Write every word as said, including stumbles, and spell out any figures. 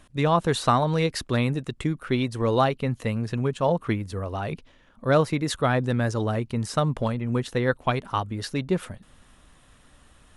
The author solemnly explained that the two creeds were alike in things in which all creeds are alike, or else he described them as alike in some point in which they are quite obviously different.